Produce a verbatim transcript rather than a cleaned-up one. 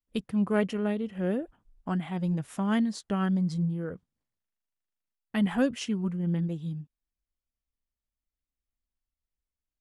It congratulated her on having the finest diamonds in Europe and hoped she would remember him.